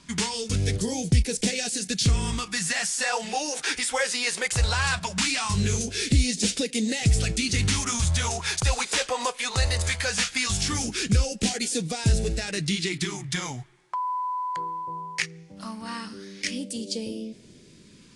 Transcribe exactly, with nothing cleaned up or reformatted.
Roll with the groove because chaos is the charm of his S L move. He swears he is mixing live, but we all knew he is just clicking next like D J Doo-Doos do. Still we tip him a few linens because it feels true. No party survives without a D J Doo-Doo. Oh wow, hey D J.